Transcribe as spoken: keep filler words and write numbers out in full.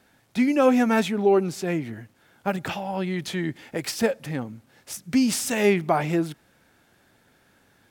Do you know Him as your Lord and Savior? I'd call you to accept Him. Be saved by His